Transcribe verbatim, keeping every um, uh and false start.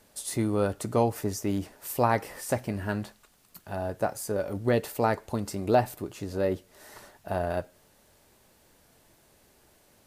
to uh, to golf is the flag second hand. Uh, that's a, a red flag pointing left, which is a uh,